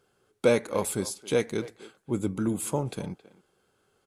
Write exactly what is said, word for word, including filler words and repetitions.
Back of his jacket with a blue fountain.